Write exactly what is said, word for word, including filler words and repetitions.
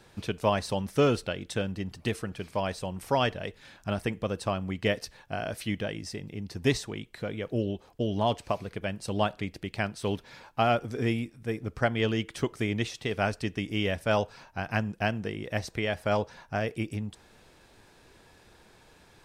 Advice on Thursday turned into different advice on Friday, and I think by the time we get uh, a few days in, into this week, uh, yeah, all all large public events are likely to be cancelled. Uh, the, the the Premier League took the initiative, as did the E F L uh, and and the S P F L uh, in.